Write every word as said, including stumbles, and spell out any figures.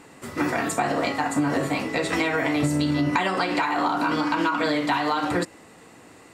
My friends, by the way, that's another thing. There's never any speaking. I don't like dialogue. I'm, I'm not really a dialogue person.